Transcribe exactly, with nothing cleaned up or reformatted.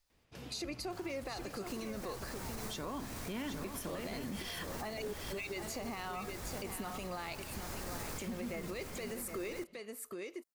Should we talk a bit about the cooking in the book? Sure. Yeah, sure. Absolutely. I know you alluded to how it's nothing like Dinner with Edward, but it's good. But it's good.